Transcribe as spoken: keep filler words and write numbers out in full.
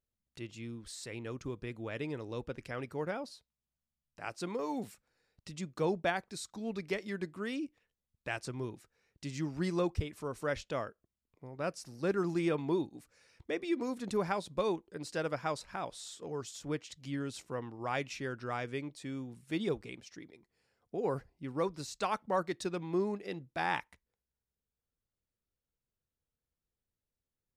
Did you say no to a big wedding and elope at the county courthouse? That's a move. Did you go back to school to get your degree? That's a move. Did you relocate for a fresh start? Well, that's literally a move. Maybe you moved into a houseboat instead of a house house, or switched gears from rideshare driving to video game streaming. Or you rode the stock market to the moon and back.